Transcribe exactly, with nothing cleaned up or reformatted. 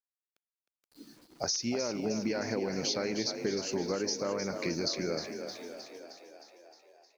Hacía algún viaje a Buenos Aires, pero su hogar estaba en aquella ciudad.